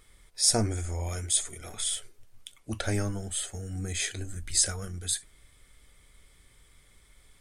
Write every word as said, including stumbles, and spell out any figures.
Sam wywołałem swój los. Utajoną swą myśl wypisałem bez